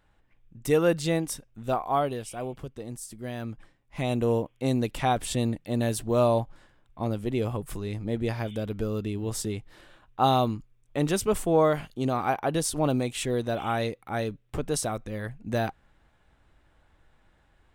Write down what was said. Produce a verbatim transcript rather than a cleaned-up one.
Diligent the Artist. I will put the Instagram handle in the caption and as well on the video, hopefully. Maybe I have that ability. We'll see. Um, and just before, you know, I, I just want to make sure that I, I put this out there that